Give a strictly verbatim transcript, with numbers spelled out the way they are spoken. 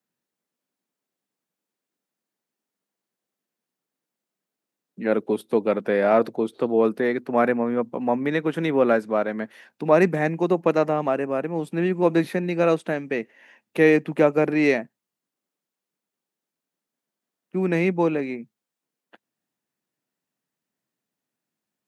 यार कुछ तो करते यार, तो कुछ तो बोलते हैं कि तुम्हारे मम्मी पापा, मम्मी ने कुछ नहीं बोला इस बारे में। तुम्हारी बहन को तो पता था हमारे बारे में, उसने भी कोई ऑब्जेक्शन नहीं करा उस टाइम पे कि तू क्या कर रही है। क्यों नहीं बोलेगी?